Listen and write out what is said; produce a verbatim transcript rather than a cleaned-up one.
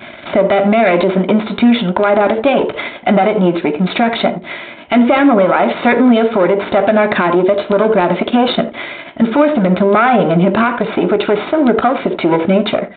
said that marriage is an institution quite out of date and that it needs reconstruction. And family life certainly afforded Stepan Arkadyevitch little gratification and forced him into lying and hypocrisy which were so repulsive to his nature.